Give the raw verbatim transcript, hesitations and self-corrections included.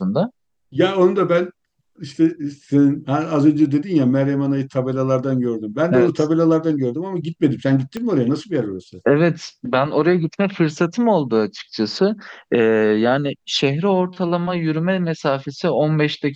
aslında. Ya onu da ben işte senin hani az önce dedin ya Meryem Ana'yı tabelalardan gördüm. Ben de onu Evet. tabelalardan gördüm ama gitmedim. Sen gittin mi oraya? Nasıl bir yer orası? Evet, ben oraya gitme fırsatım oldu açıkçası. Ee, yani şehre ortalama yürüme mesafesi on beş